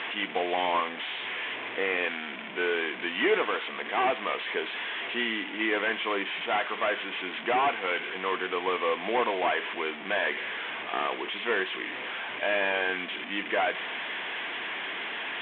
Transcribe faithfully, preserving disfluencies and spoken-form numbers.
he belongs in the the universe and the cosmos, because he he eventually sacrifices his godhood in order to live a mortal life with Meg, uh, which is very sweet. And you've got